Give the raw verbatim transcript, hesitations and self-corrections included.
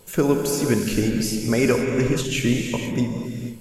Philip Stephen Case made up the history of the